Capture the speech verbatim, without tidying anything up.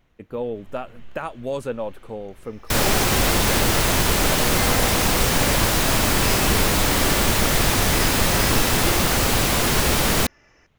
The goal. That that was an odd call from Chloe.